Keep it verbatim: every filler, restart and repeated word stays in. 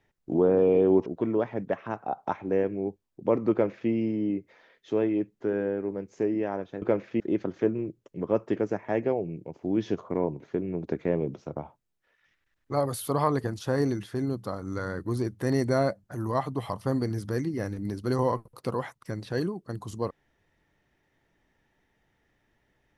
و- وكل واحد بيحقق أحلامه. وبرضه كان في شوية آه، رومانسية، علشان كان في إيه، فالفيلم مغطي كذا حاجة ومفهوش إخرام، الفيلم متكامل بصراحة. لا بس بصراحة اللي كان شايل الفيلم بتاع الجزء التاني ده لوحده حرفيا بالنسبة لي، يعني بالنسبة لي هو أكتر واحد كان شايله كان كزبرة.